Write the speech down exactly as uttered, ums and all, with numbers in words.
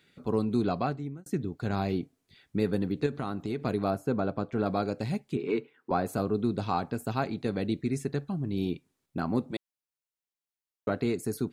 පොරොන්දු ලබා දීම සිදු කරයි. මේ වන විට ප්‍රාන්තයේ පරිවාස බලපත්‍ර ලබාගත හැක්කේ වයස අවුරුදු දහඅට සහ ඊට වැඩි පිරිසට පමණි. නමුත් මේ රටේ සෙසු